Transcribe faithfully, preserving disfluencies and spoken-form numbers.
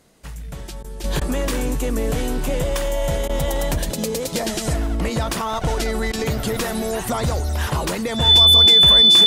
Me linky, me linky, yeah. Yes, me a talk about the real linky, them move fly out. And when them over so the friendship